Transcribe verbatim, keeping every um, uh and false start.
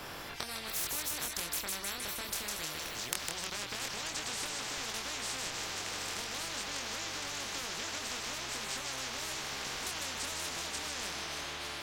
And then with scores and updates from around the Frontier League. Here pulls it out back, lines it to center field, and a base hit. The run is being waved around third. Here comes the throw from Charlie White. Not in time, Bucks win.